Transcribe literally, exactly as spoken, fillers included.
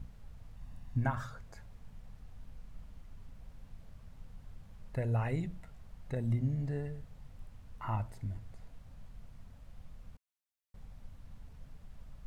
Nacht. Der Leib der Linde atmet.